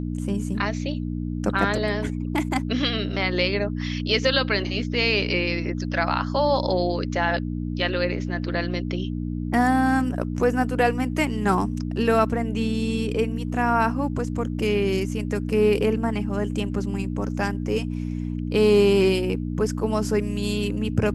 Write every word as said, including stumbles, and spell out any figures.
Sí, sí. Ah, sí. Toca, toca. Ala, me alegro. ¿Y eso lo aprendiste eh, de tu trabajo o ya, ya lo eres naturalmente? Am, pues naturalmente no, lo aprendí en mi trabajo, pues porque siento que el manejo del tiempo es muy importante, eh, pues como soy mi, mi propio